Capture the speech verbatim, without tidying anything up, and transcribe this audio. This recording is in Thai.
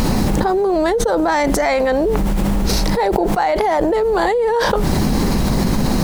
ถ้ามึงไม่สบายใจงั้นให้กูไปแทนได้ไหมอะ